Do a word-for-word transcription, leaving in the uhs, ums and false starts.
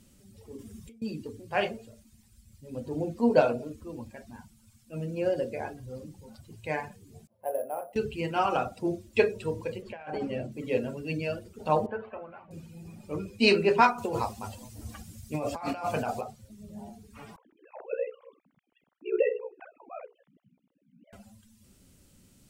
tôi, cái gì tôi cũng thấy hết rồi, nhưng mà tôi muốn cứu đời, tôi cứu bằng cách nào? Nó mới nhớ là cái ảnh hưởng của Thích Ca, hay là nó trước kia nó là thuốc chất thuộc của Thích Ca đi nữa, bây giờ nó mới cứ nhớ cái thấu thức trong nó, rồi tìm cái pháp tu học mà, nhưng mà pháp đó phải đọc lắm.